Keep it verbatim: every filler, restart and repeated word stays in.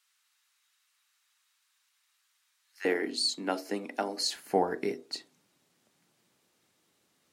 There's nothing else for it.